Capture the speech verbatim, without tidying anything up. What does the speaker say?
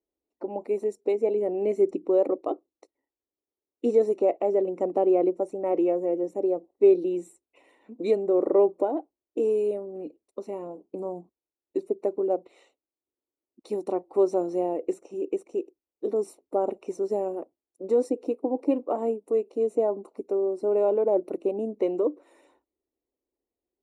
como que se especializan en ese tipo de ropa. Y yo sé que a ella le encantaría, le fascinaría, o sea, ella estaría feliz viendo ropa. em, o sea, no, espectacular. ¿Qué otra cosa? O sea, es que, es que los parques, o sea, yo sé que como que, ay, puede que sea un poquito sobrevalorado el parque de Nintendo,